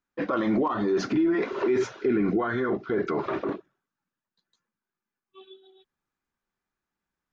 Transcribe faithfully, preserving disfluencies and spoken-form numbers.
El metalenguaje describe es el lenguaje objeto.